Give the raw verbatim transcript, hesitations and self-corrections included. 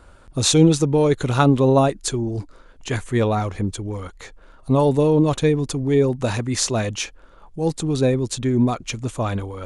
As soon as the boy could handle a light tool, Geoffrey allowed him to work, and although not able to wield the heavy sledge, Walter was able to do much of the finer work.